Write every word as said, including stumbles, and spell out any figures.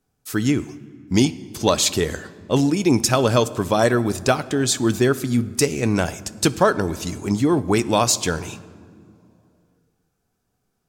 For you, meet PlushCare, a leading telehealth provider with doctors who are there for you day and night to partner with you in your weight loss journey.